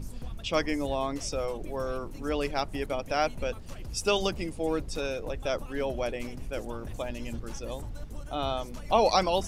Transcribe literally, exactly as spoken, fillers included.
chugging along, so we're really happy about that, but still looking forward to like that real wedding that we're planning in Brazil. Um, oh, I'm also